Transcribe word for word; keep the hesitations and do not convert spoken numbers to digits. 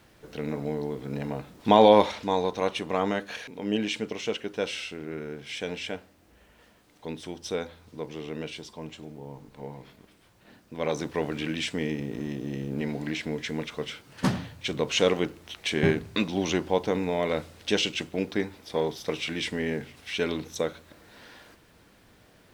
Trener mówił, nie ma mało, mało tracił bramek. No, mieliśmy troszeczkę też yy, szczęście w końcówce. Dobrze, że mecz się skończył, bo, bo dwa razy prowadziliśmy i, i nie mogliśmy utrzymać choć czy do przerwy, czy dłużej potem, no ale cieszy się punkty, co straciliśmy w Siedlcach.